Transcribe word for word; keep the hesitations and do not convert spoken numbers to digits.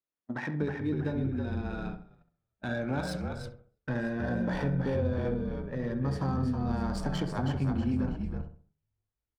بحب جدا آه، الرسم. آه، بحب آه، آه، مثلا استكشف اماكن جديده.